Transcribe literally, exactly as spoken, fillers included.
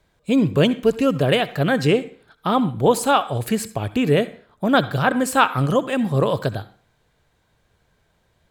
ᱤᱧ ᱵᱟᱹᱧ ᱯᱟᱹᱛᱭᱟᱹᱣ ᱫᱟᱲᱮᱭᱟᱜ ᱠᱟᱱᱟ ᱡᱮ ᱟᱢ ᱵᱚᱥᱼᱟᱜ ᱚᱯᱷᱤᱥ ᱯᱟᱨᱴᱤ ᱨᱮ ᱚᱱᱟ ᱜᱟᱨ ᱢᱮᱥᱟ ᱟᱸᱜᱨᱚᱯ ᱮᱢ ᱦᱚᱨᱚᱜ ᱟᱠᱟᱫᱟ ᱾